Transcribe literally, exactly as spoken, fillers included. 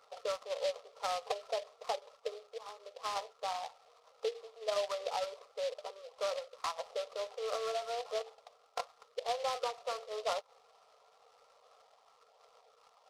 built it in because there's such tight space behind the cast that there's just no way I would fit any sort of cast circle to or whatever. But, and that backstory turns out